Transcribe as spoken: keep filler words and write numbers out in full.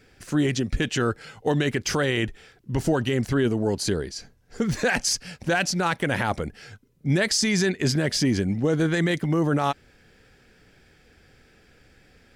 free agent pitcher or make a trade before game three of the World Series. that's that's not going to happen. Next season is next season, whether they make a move or not.